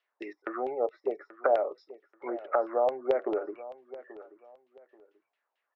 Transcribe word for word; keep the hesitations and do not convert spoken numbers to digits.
This ring of six bells, which are rung regularly.